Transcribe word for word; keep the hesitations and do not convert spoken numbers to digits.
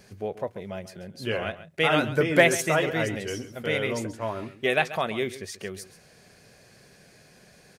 bought property maintenance, yeah. right? Being like the being best in the business and being a long time. Yeah, that's kind of useless skills.